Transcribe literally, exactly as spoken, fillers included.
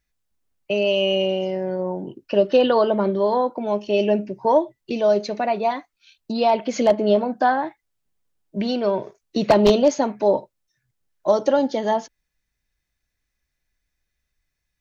eh, creo que lo, lo mandó como que lo empujó y lo echó para allá y al que se la tenía montada vino y también le zampó otro hinchazazo